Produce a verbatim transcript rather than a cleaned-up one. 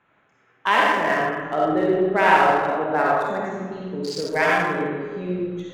I found a little crowd of about twenty people surrounding a huge